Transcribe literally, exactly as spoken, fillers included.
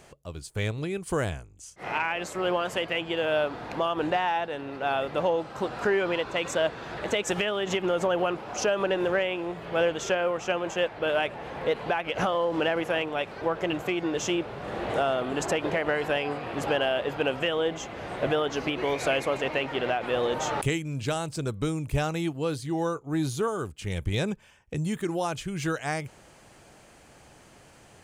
of his family and friends. I just really want to say thank you to Mom and Dad and uh, the whole crew. I mean, it takes a it takes a village, even though there's only one showman in the ring, whether the show or showmanship. But like it back at home and everything, like working and feeding the sheep, um, and just taking care of everything. It's been a it's been a village, a village of people. So I just want to say thank you to that village. Caden Johnson of Boone County was your reserve champion, and you can watch Hoosier Ag